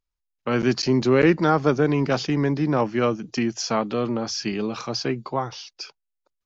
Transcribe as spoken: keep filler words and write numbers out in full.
Roeddet ti'n dweud na fydden ni'n gallu mynd i nofio dydd Sadwrn a Sul achos ei gwallt.